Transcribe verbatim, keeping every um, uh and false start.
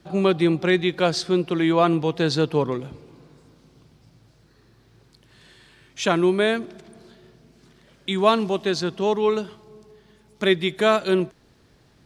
Acum din predica Sfântului Ioan Botezătorul. Și anume, Ioan Botezătorul predica în